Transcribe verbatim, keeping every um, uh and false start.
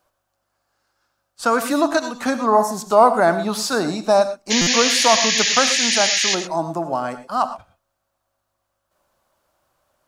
So if you look at Kubler-Ross's diagram, you'll see that in the grief cycle, depression's actually on the way up.